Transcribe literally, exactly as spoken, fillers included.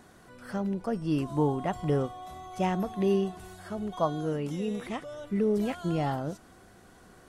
Không có gì bù đắp được. Cha mất đi, không còn người nghiêm khắc luôn nhắc nhở.